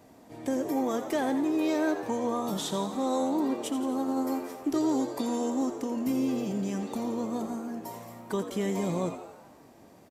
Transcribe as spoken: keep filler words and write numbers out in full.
tơ ua cả nia bùa sầu hấu chua đu cú tu mi niang cua có thiệt